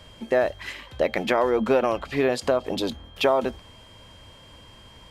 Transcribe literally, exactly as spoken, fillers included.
that that can draw real good on a computer and stuff, and just draw the